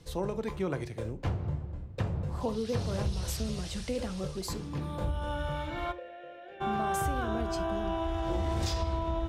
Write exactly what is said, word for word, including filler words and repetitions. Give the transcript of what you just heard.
মাছৰ লগতে কিয় লাগি থাকেনো সৰুৰে পৰা মাছৰ মাজতে ডাঙৰ হৈছো মাছে আমাৰ জীৱন